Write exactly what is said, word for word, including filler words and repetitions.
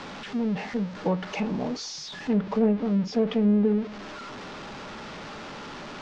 and have bought camels and cried uncertainly.